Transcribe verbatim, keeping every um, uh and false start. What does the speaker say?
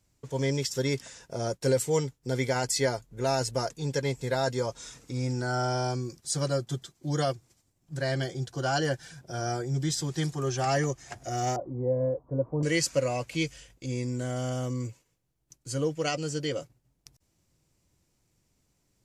pomembnih stvari, uh, telefon, navigacija, glasba, internetni radio in uh, seveda tudi ura, vreme in tako dalje. Uh, in v bistvu v tem položaju uh, je telefon res pri roki in um, zelo uporabna zadeva.